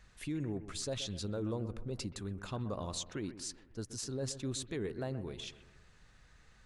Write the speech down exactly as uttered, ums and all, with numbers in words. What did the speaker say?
Funeral processions are no longer permitted to encumber our streets. Does the celestial spirit languish?